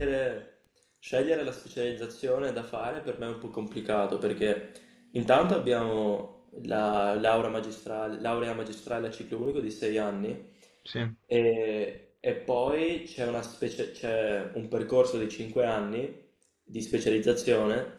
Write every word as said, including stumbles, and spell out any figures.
Scegliere scegliere la specializzazione da fare per me è un po' complicato perché intanto abbiamo la laurea magistrale, laurea magistrale a ciclo unico di sei anni Sì. e, e poi c'è una specie- c'è un percorso di cinque anni di specializzazione